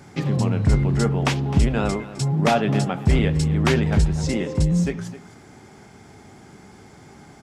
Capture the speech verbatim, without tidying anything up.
If you want to dribble, dribble, you know, riding in my Fiat, you really have to see it. Six.